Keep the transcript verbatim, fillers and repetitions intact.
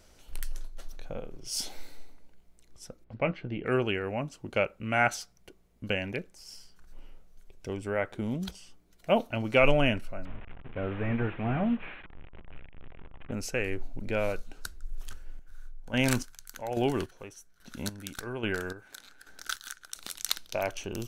because so a bunch of the earlier ones, we got Masked Bandits. Get those raccoons. Oh, and we got a land finally. We got Xander's Lounge. I was gonna say, we got lands all over the place in the earlier batches.